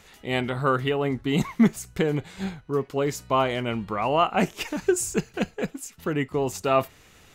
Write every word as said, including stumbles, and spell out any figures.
and her healing beam has been replaced by an umbrella, I guess. It's pretty cool stuff.